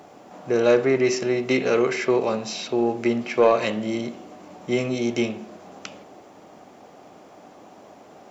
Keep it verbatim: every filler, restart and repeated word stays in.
The Library recently did A roadshow on Soo Bin Chua and Ying E Ding